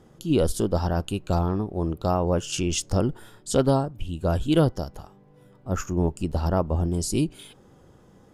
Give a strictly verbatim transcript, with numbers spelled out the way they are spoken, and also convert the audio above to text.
की अश्रुधारा के कारण उनका वक्ष स्थल सदा भीगा ही रहता था। अश्रुओं की धारा बहने से